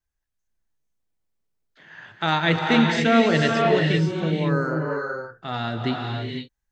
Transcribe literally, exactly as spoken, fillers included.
Uh, I think so, and it's looking for uh, the